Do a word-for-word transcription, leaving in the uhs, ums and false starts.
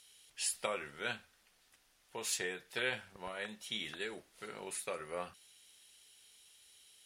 Starve på Setre var en tidlig oppe og starva.